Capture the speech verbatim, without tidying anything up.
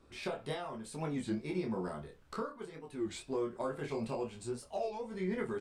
shut down if someone used an idiom around it. Kirk was able to explode artificial intelligences all over the universe.